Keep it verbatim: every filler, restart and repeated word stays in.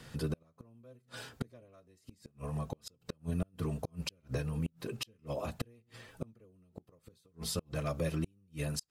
de la Kronberg, pe care l-a deschis în urmă cu o săptămână într-un concert denumit Cello a trei, împreună cu profesorul său de la Berlin, Jens